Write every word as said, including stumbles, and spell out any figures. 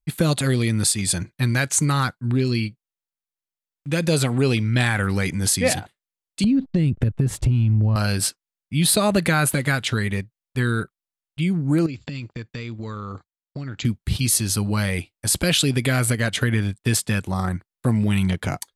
we felt early in the season. And that's not really, that doesn't really matter late in the season. Yeah. Do you think that this team was, you saw the guys that got traded, they're, do you really think that they were one or two pieces away, especially the guys that got traded at this deadline, from winning a cup?